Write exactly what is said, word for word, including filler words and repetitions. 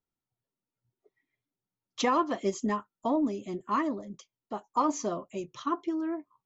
Java is not only an island, but also a popular